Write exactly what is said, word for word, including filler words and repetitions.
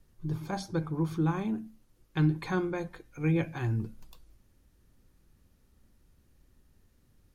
with a fastback roofline and cambeck rear end.